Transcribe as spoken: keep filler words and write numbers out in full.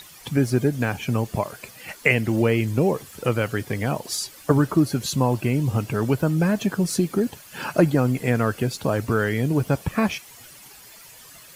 visited national park, and way north of everything else. A reclusive small game hunter with a magical secret, a young anarchist librarian with a passion